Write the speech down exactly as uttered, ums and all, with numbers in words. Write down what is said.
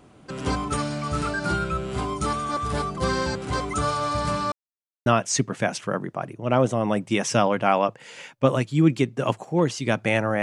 Not super fast for everybody when I was on like D S L or dial up, but like you would get, of course you got banner